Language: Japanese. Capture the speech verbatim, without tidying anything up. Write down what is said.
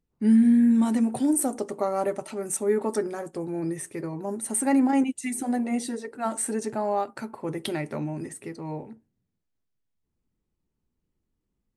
うーん、まあでもコンサートとかがあれば多分そういうことになると思うんですけど、まあさすがに毎日そんなに練習時間、する時間は確保できないと思うんですけど、